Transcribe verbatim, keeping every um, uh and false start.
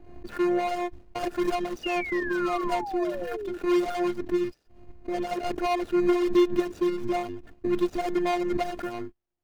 For a while, I forgot myself and we ran about two and a half to three hours apiece. One night I promised we really did get things done. We just had them all in the background.